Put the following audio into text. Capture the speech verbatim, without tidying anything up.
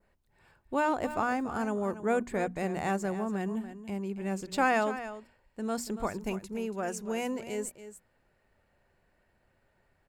Well, if I'm on a road trip and as a woman and even as a child, the most important thing to me was when is